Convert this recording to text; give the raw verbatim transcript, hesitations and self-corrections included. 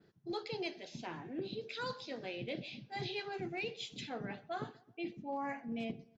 Looking at the sun, he calculated that he would reach Taritha before midday.